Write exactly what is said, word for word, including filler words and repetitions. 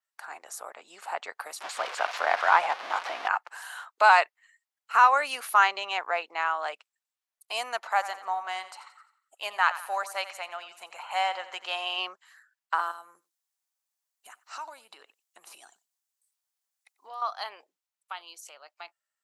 Kinda, sorta. You've had your Christmas lights up forever. I have nothing up. But how are you finding it right now, like, in the present moment, in that foresight, because I know you think ahead of the game. Um, yeah, how are you doing and feeling? Well, and funny you say, like, my